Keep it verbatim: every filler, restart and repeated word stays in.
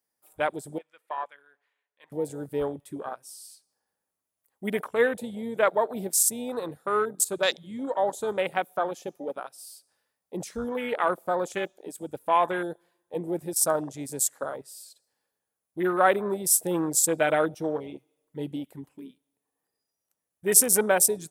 that was with the Father and was revealed to us. We declare to you that what we have seen and heard, so that you also may have fellowship with us. And truly our fellowship is with the Father and with his Son, Jesus Christ. We are writing these things so that our joy may be complete. This is a message